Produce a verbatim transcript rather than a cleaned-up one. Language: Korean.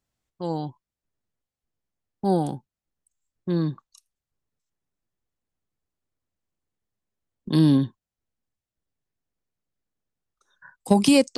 어, 어, 응, 응. 거기에